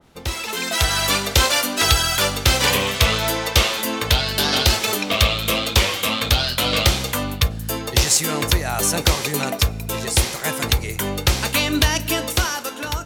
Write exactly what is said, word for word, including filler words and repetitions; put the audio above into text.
Je suis rentré à cinq heures du mat'. Je suis très fatigué.